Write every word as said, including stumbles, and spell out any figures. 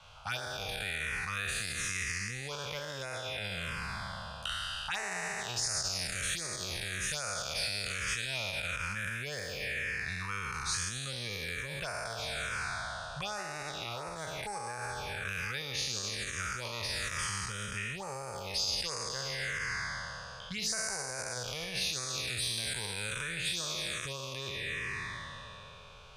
Y esa cola de revisión es una cola de revisión donde